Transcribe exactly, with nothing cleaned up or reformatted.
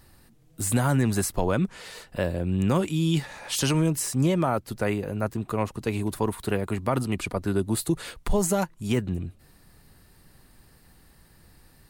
znanym zespołem. No i szczerze mówiąc nie ma tutaj na tym krążku takich utworów, które jakoś bardzo mi przypadły do gustu, poza jednym.